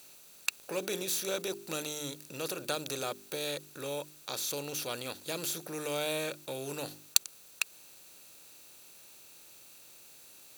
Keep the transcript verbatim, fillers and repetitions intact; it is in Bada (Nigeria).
Klo benisue be kunani Notre-Dame de la Paix lo asonu soignant. Yam suklu loe ouno.